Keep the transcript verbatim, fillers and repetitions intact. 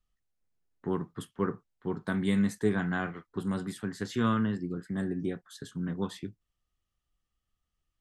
por, pues por, por también este ganar pues más visualizaciones. Digo, al final del día pues es un negocio.